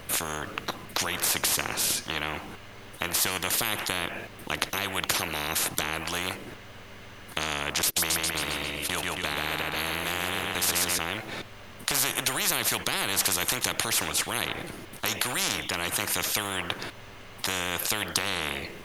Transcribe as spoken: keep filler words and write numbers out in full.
for great success, you know? And so the fact that, like, I would come off badly, uh, just made me feel bad at the same time. Because the reason I feel bad is because I think that person was right. I agree that I think the third, the third day